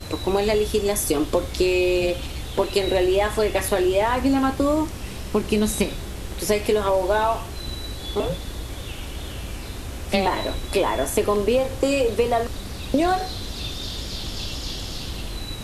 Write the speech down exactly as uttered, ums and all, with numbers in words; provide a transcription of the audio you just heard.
¿Cómo es la legislación? Porque, porque en realidad fue de casualidad que la mató, porque no sé. Tú sabes que los abogados... ¿eh? Claro, claro, se convierte, ve la señor